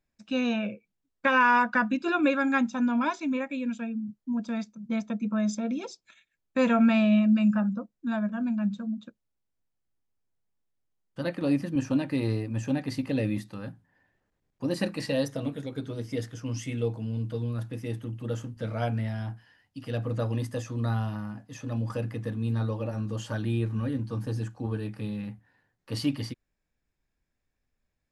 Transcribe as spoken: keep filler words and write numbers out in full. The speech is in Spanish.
que cada capítulo me iba enganchando más y mira que yo no soy mucho de este, de este tipo de series, pero me, me encantó, la verdad, me enganchó mucho. Ahora que lo dices, me suena que, me suena que sí que la he visto, ¿eh? Puede ser que sea esta, ¿no? Que es lo que tú decías, que es un silo, como un, toda una especie de estructura subterránea y que la protagonista es una, es una mujer que termina logrando salir, ¿no? Y entonces descubre que, que sí, que sí.